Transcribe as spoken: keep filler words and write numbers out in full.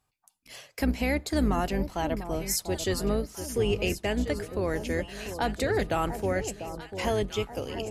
Compared to the modern platypus, which is mostly a benthic forager, Obdurodon foraged pelagically.